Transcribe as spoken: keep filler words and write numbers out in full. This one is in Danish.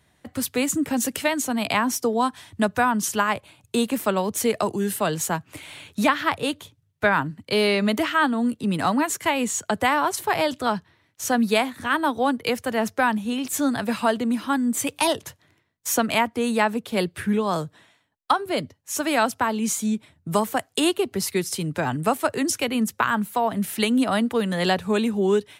På spidsen, konsekvenserne er store, når børns leg ikke får lov til at udfolde sig. Jeg har ikke børn, øh, men det har nogen i min omgangskreds, og der er også forældre, som ja, render rundt efter deres børn hele tiden og vil holde dem i hånden til alt, som er det, jeg vil kalde pyldret. Omvendt, så vil jeg også bare lige sige, hvorfor ikke beskytte sine børn? Hvorfor ønsker det, at ens barn får en flænge i øjenbrynet eller et hul i hovedet?